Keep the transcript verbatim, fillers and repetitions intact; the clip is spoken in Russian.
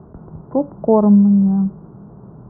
попкорн мне